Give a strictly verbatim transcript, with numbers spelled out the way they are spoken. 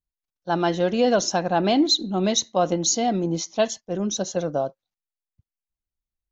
La majoria dels sagraments només poden ser administrats per un sacerdot.